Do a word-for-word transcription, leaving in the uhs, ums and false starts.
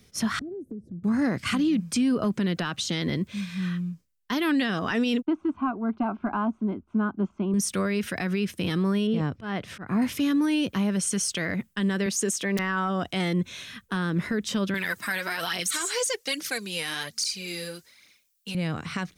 So how does this work? How do you do open adoption? And mm-hmm. I don't know. I mean, this is how it worked out for us, and it's not the same story for every family. Yep. But for our family, I have a sister, another sister now, and um, her children are part of our lives. How has it been for Mia to, you know, have